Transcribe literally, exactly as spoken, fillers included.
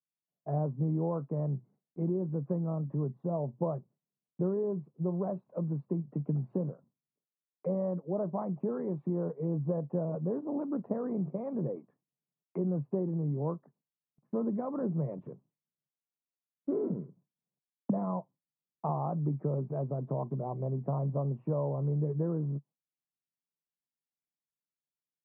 as New York, and it is a thing unto itself, but there is the rest of the state to consider. And what I find curious here is that uh, there's a libertarian candidate in the state of New York for the governor's mansion. Hmm. Now, odd, because as I've talked about many times on the show, I mean, there there is